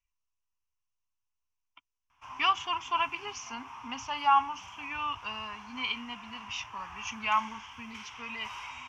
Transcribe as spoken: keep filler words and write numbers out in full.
Yok, soru sorabilirsin. Mesela yağmur suyu e, yine elinebilir bir şey olabilir. Çünkü yağmur suyunu hiç böyle